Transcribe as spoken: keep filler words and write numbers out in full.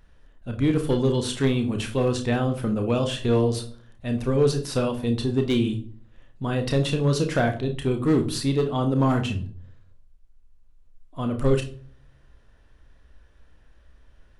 a beautiful little stream which flows down from the Welsh hills and throws itself into the Dee, my attention was attracted to a group seated on the margin. On approach,